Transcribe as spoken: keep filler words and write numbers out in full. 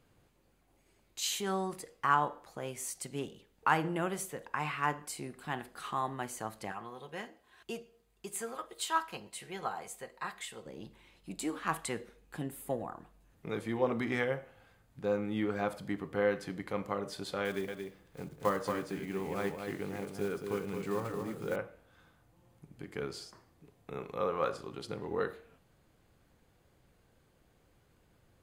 chilled out place to be. I noticed that I had to kind of calm myself down a little bit. It It's a little bit shocking to realize that actually you do have to conform. And if you want to be here, then you have to be prepared to become part of society. And parts of it that you don't like, you're going to have to put in a drawer and leave there. Because otherwise it'll just never work.